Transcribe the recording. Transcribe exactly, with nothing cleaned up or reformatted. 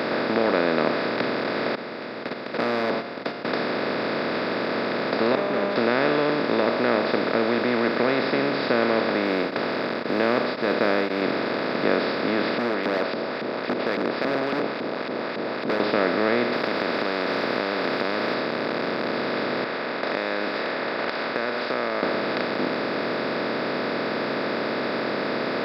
more than enough. Uh, lock nuts and nylon lock nuts. I will be replacing some of the nuts that I just used here just to check the assembly. Those are great to keep in place all the parts. And that's uh,